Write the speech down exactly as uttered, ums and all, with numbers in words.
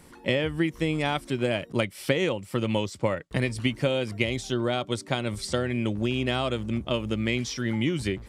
Everything after that like failed for the most part, and it's because gangster rap was kind of starting to wean out of the of the mainstream music.